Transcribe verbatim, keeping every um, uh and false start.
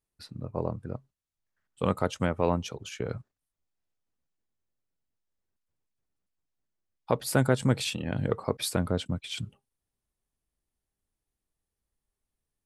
falan filan. Sonra kaçmaya falan çalışıyor. Hapisten kaçmak için ya. Yok, hapisten kaçmak için.